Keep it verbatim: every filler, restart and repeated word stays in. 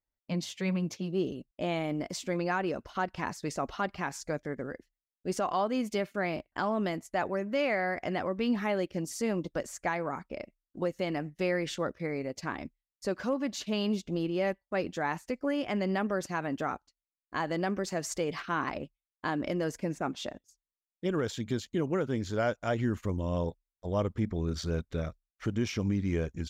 in streaming T V and streaming audio, podcasts. We saw podcasts go through the roof. We saw all these different elements that were there and that were being highly consumed, but skyrocket within a very short period of time. So COVID changed media quite drastically, and the numbers haven't dropped. Uh, the numbers have stayed high um, in those consumptions. Interesting, because, you know, one of the things that I, I hear from uh, a lot of people is that uh, traditional media is